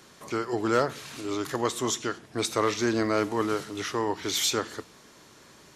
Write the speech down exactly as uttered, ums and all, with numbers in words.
Угля из кабастузских месторождений наиболее дешевых из всех